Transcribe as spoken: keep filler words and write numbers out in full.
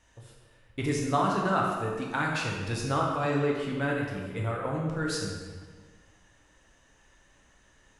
It is not enough that the action does not violate humanity in our own person.